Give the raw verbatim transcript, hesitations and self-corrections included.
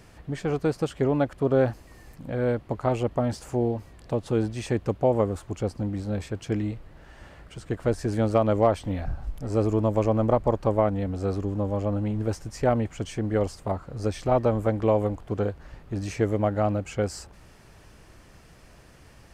Myślę, że to jest też kierunek, który pokaże Państwu to, co jest dzisiaj topowe we współczesnym biznesie, czyli wszystkie kwestie związane właśnie ze zrównoważonym raportowaniem, ze zrównoważonymi inwestycjami w przedsiębiorstwach, ze śladem węglowym, który jest dzisiaj wymagany przez